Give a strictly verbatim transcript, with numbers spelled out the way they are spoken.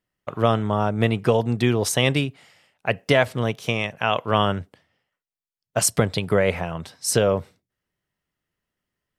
outrun my mini golden doodle Sandy, I definitely can't outrun a sprinting greyhound. So